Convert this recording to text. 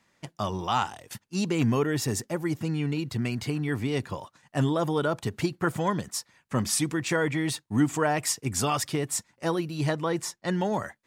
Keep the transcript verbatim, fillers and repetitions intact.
alive. eBay Motors has everything you need to maintain your vehicle and level it up to peak performance, from superchargers, roof racks, exhaust kits, L E D headlights, and more.